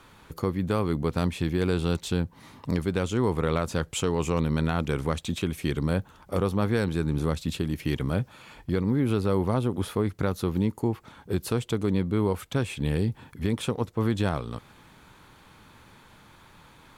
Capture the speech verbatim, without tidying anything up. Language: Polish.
covidowych, bo tam się wiele rzeczy wydarzyło w relacjach przełożony, menadżer, właściciel firmy. Rozmawiałem z jednym z właścicieli firmy i on mówił, że zauważył u swoich pracowników coś, czego nie było wcześniej, większą odpowiedzialność.